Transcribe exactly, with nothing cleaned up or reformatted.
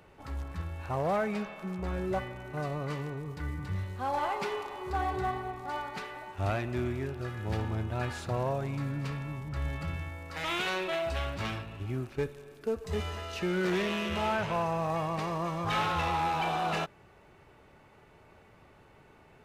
How are you, my love? How are you, my love? I knew you the moment I saw you. You fit the picture in my heart.